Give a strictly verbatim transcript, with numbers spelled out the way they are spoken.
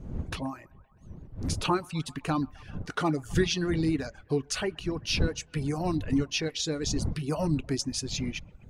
client. It's time for you to become the kind of visionary leader who'll take your church beyond and your church services beyond business as usual.